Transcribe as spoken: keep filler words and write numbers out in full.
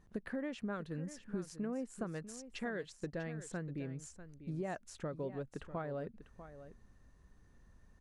The Kurdish mountains, Kurdish whose snowy summits snowy cherished the dying sunbeams, sunbeams, yet struggled with the twilight. With the twilight.